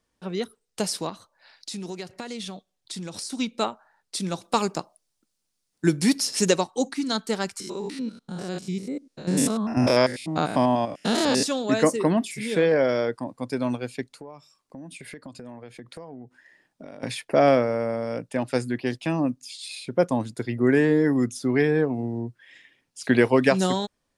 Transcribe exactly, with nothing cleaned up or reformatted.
servir, t'asseoir, tu ne regardes pas les gens, tu ne leur souris pas, tu ne leur parles pas. Le but, c'est d'avoir aucune interactivité. Aucune interactivité. Euh, enfin, euh, ouais, quand, comment tu fais euh, quand, quand tu es dans le réfectoire? Comment tu fais quand tu es dans le réfectoire où, euh, je sais pas, euh, tu es en face de quelqu'un, je sais pas, tu as envie de rigoler ou de sourire ou... Est-ce que les regards... Non. Se...